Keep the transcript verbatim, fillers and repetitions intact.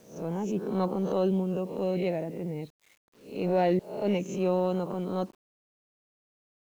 personas y no con todo el mundo puedo llegar a tener igual conexión o con